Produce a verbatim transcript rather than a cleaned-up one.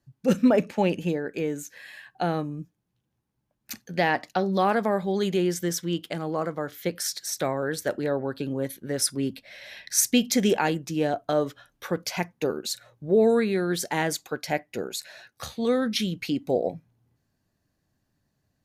But my point here is, um, that a lot of our holy days this week and a lot of our fixed stars that we are working with this week speak to the idea of protectors, warriors as protectors, clergy people